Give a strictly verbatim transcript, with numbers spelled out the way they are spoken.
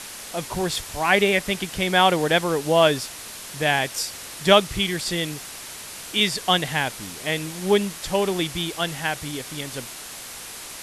of course, Friday, I think it came out, or whatever it was, that Doug Peterson is unhappy and wouldn't totally be unhappy if he ends up